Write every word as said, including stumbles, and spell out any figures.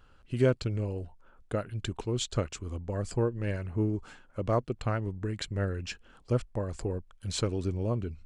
He got to know, got into close touch with a Barthorpe man who, about the time of Brake's marriage, left Barthorpe and settled in London.